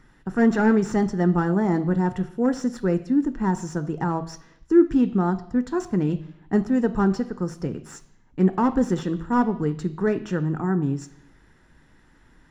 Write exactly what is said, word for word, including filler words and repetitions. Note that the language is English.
A French army sent to them by land would have to force its way through the passes of the Alps, through Piedmont, through Tuscany, and through the Pontifical States, in opposition probably to great German armies.